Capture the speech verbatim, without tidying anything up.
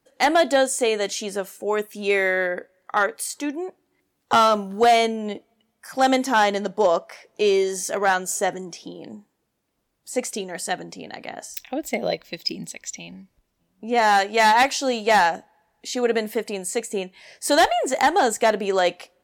Emma does say that she's a fourth-year art student, um, when Clementine in the book is around seventeen. sixteen or seventeen, I guess. I would say like fifteen, sixteen. Yeah, yeah, actually, yeah. She would have been fifteen, sixteen. So that means Emma's got to be like